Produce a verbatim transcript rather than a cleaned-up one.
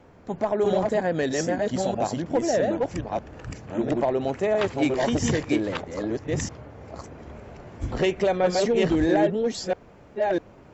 parlementaires M L M qui sont partis du problème. Le groupe parlementaire écrit cette lettre. Réclamation de l'annonce